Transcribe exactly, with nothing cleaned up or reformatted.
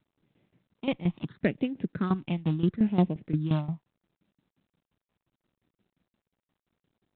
It is expecting to come in the later half of the year.